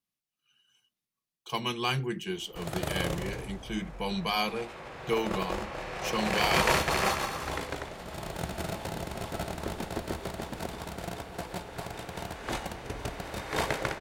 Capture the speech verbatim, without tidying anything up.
Common languages of the area include Bombara, Dogon, Shongara.